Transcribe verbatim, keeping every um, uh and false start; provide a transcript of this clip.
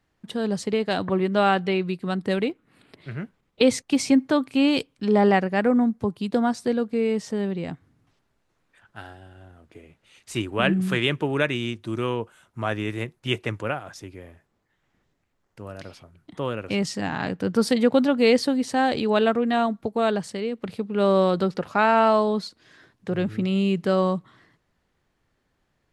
mucho de la serie, ca- volviendo a The Big Bang Theory, Ujú. es que siento que la alargaron un poquito más de lo que se debería. Ah, ok. Sí, igual Mm, fue bien popular y duró más de diez temporadas, así que toda la razón, toda la razón. exacto. Entonces yo encuentro que eso quizá igual arruina un poco a la serie. Por ejemplo, Doctor House, Duro Ujú. Infinito.